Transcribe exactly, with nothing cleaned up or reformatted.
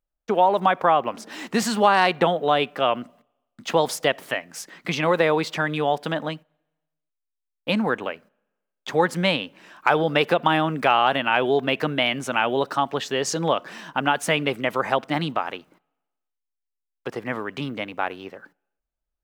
to all of my problems. This is why I don't like um, twelve-step things. Because you know where they always turn you ultimately? Inwardly. Towards me. I will make up my own God, and I will make amends, and I will accomplish this. And look, I'm not saying they've never helped anybody, but they've never redeemed anybody either.